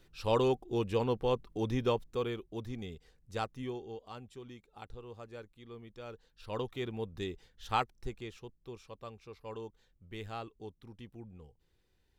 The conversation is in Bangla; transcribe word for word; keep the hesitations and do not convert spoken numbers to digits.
সড়ক ও জনপথ অধিদপ্তরের অধীনে জাতীয় ও আঞ্চলিক আঠারো হাজার কিলোমিটার সড়কের মধ্যে ষাট থেকে সত্তর শতাংশ সড়ক বেহাল ও ত্রুটিপূর্ণ